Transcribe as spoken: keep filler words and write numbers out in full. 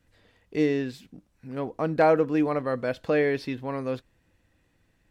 is, you know, undoubtedly one of our best players. He's one of those